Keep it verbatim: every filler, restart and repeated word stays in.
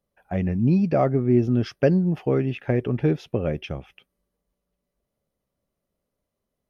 Eine nie dagewesene Spendenfreudigkeit und Hilfsbereitschaft.